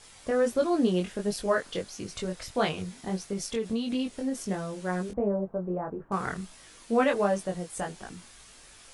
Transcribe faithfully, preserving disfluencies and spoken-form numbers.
There was little need for the swart gypsies to explain, as they stood knee-deep in the snow round the bailiff of the Abbey farm, what it was that had sent them.